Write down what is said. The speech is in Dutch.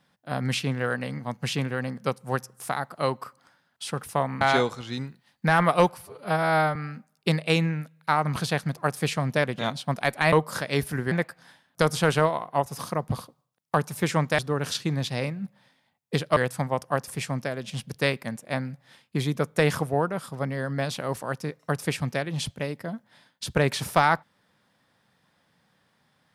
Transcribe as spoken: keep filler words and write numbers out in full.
uh, machine learning. Want machine learning, dat wordt vaak ook een soort van... Zo uh, gezien. Nou, maar ook um, in één adem gezegd met artificial intelligence. Ja. Want uiteindelijk ook geëvalueerd. Dat is sowieso altijd grappig. Artificial intelligence door de geschiedenis heen is ook van wat artificial intelligence betekent. En je ziet dat tegenwoordig, wanneer mensen over arti- artificial intelligence spreken, spreken ze vaak